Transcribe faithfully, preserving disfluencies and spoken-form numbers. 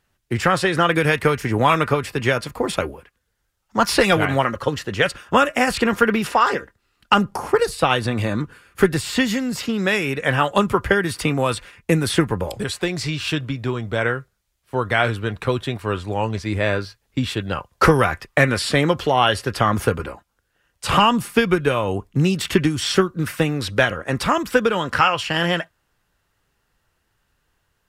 Are you trying to say he's not a good head coach? Would you want him to coach the Jets? Of course I would. I'm not saying I wouldn't right. want him to coach the Jets. I'm not asking him for to be fired. I'm criticizing him for decisions he made and how unprepared his team was in the Super Bowl. There's things he should be doing better for a guy who's been coaching for as long as he has. He should know. Correct. And the same applies to Tom Thibodeau. Tom Thibodeau needs to do certain things better. And Tom Thibodeau and Kyle Shanahan